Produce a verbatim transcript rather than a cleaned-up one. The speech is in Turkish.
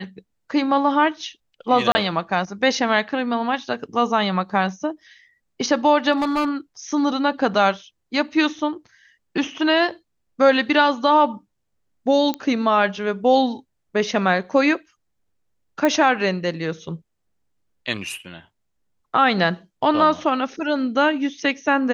kıymalı harç, Yine lazanya makarnası. Beşamel, kıymalı harç, la- lazanya makarnası. İşte borcamının sınırına kadar yapıyorsun. Üstüne böyle biraz daha bol kıyma harcı ve bol beşamel koyup kaşar rendeliyorsun. en üstüne. Aynen. Ondan Tamam. sonra fırında yüz seksen